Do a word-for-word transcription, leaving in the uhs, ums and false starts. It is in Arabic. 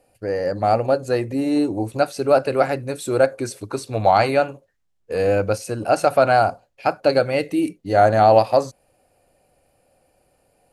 في معلومات زي دي، وفي نفس الوقت الواحد نفسه يركز في قسم معين. آه، بس للأسف أنا حتى جامعتي يعني على حظ